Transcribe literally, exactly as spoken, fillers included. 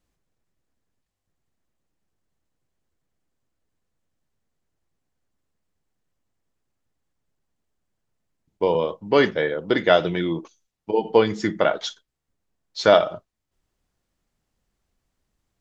Boa, boa ideia. Obrigado, amigo. Vou pôr isso em prática. Tchau.